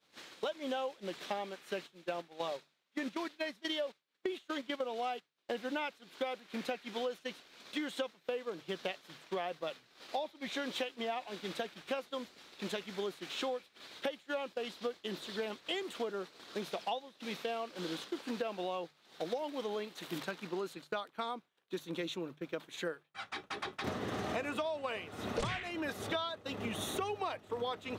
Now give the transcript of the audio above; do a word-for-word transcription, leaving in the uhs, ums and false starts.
Let me know in the comment section down below. If you enjoyed today's video, be sure and give it a like. And if you're not subscribed to Kentucky Ballistics, do yourself a favor and hit that subscribe button. Also, be sure and check me out on Kentucky Customs, Kentucky Ballistics Shorts, Patreon, Facebook, Instagram, and Twitter. Links to all those can be found in the description down below, along with a link to Kentucky Ballistics dot com, just in case you want to pick up a shirt. And as always, my name is Scott. Thank you so much for watching